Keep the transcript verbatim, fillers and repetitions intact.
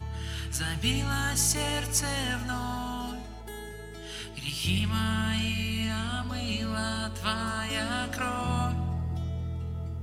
Забило сердце вновь, грехи мои омыла твоя кровь.